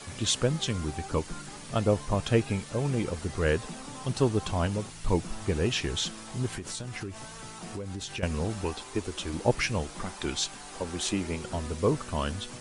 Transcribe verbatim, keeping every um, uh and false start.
dispensing with the cup and of partaking only of the bread until the time of Pope Gelasius in the fifth century, when this general but hitherto optional practice of receiving under both kinds